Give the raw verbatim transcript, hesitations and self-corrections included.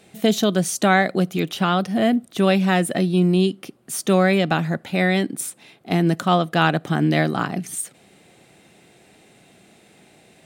beneficial to start with your childhood. Joy has a unique story about her parents and the call of God upon their lives.